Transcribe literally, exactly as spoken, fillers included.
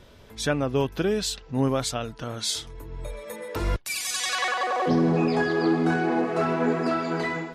Se han dado tres nuevas altas.